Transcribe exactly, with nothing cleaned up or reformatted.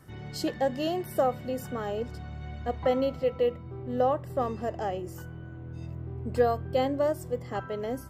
She again softly smiled, a penetrated lot from her eyes. Draw canvas with happiness,